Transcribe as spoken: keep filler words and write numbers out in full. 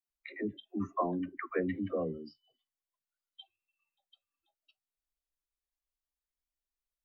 Kids who found twenty dollars